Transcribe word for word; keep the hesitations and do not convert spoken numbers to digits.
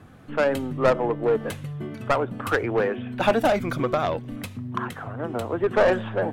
Same level of weirdness. That was pretty weird. How did that even come about? I can't remember. Was it for, it was